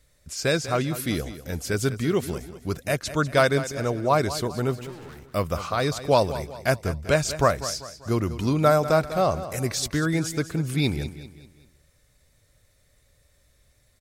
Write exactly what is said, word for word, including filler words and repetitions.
It says how you feel and says it beautifully with expert guidance and a wide assortment of jewelry of the highest quality at the best price. Go to Blue Nile dot com and experience the convenience.